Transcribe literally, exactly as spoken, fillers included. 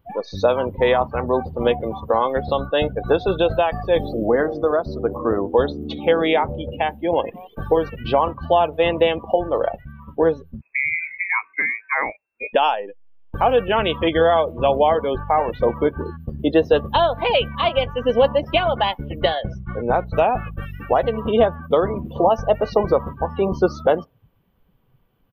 the seven Chaos Emeralds to make him strong or something. If this is just Act six, where's the rest of the crew? Where's Teriyaki Kakyoin? Where's Jean-Claude Van Damme Polnareff? Where's... died? How did Johnny figure out Zawardo's power so quickly? He just said, oh, hey, I guess this is what this yellow bastard does. And that's that? Why didn't he have thirty plus episodes of fucking suspense?